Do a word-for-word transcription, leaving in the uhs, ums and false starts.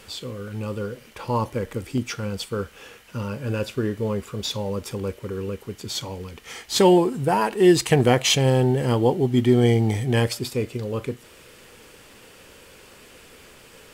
So another topic of heat transfer, uh, and that's where you're going from solid to liquid or liquid to solid. So that is convection. Uh, what we'll be doing next is taking a look at